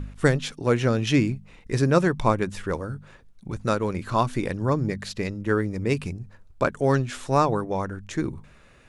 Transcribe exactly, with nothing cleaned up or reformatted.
French La Jongie is another potted thriller, with not only coffee and rum mixed in during the making, but orange flower water too.